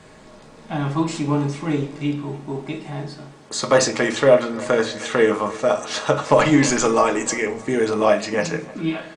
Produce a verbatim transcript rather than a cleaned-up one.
And unfortunately one in three people will get cancer. So basically three hundred thirty-three of our users are likely to get, viewers are likely to get it? Yeah.